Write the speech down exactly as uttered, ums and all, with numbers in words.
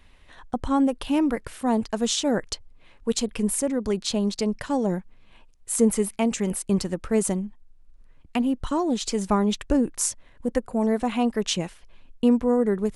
upon the cambric front of a shirt, which had considerably changed in color since his entrance into the prison, and he polished his varnished boots with the corner of a handkerchief embroidered with